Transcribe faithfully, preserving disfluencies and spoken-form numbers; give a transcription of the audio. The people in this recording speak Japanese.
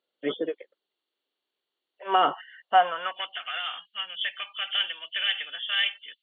りするけど。まあ、あの、残ったから、あの、せっかく買ったんで持って帰ってくださいって言っ